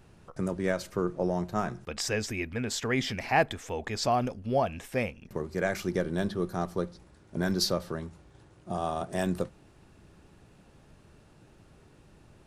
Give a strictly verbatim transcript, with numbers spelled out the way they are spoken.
and they'll be asked for a long time. But says the administration had to focus on one thing. Where we could actually get an end to a conflict, an end to suffering, uh, and the